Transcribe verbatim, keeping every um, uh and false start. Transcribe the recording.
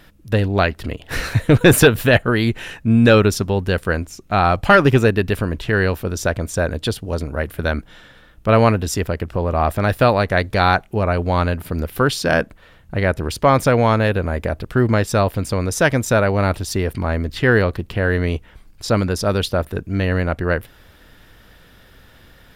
they liked me. It was a very noticeable difference, uh, partly because I did different material for the second set and it just wasn't right for them. But I wanted to see if I could pull it off. And I felt like I got what I wanted from the first set. I got the response I wanted and I got to prove myself. And so in the second set, I went out to see if my material could carry me some of this other stuff that may or may not be right.